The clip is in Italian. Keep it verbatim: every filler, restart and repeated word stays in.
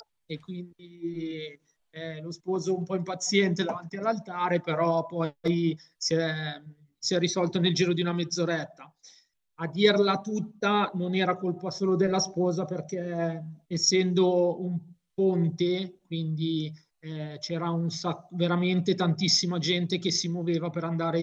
e quindi eh, lo sposo un po' impaziente davanti all'altare, però poi si è, si è risolto nel giro di una mezz'oretta. A dirla tutta non era colpa solo della sposa, perché essendo un ponte, quindi eh, c'era un sacco, veramente tantissima gente che si muoveva per andare